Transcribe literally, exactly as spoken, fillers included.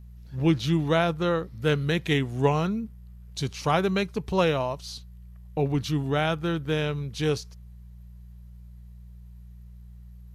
would you rather them make a run to try to make the playoffs, or would you rather them just